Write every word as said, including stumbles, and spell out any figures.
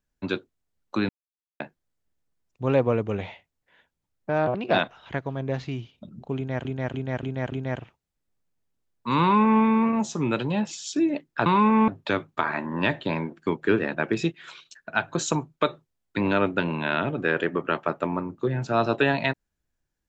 lanjut kuliner. Boleh, boleh, boleh. Uh, ini nggak Nah, rekomendasi kuliner, kuliner, kuliner, kuliner, kuliner. hmm, sebenarnya sih ada banyak yang Google ya, tapi sih aku sempet dengar-dengar dari beberapa temenku yang salah satu yang enak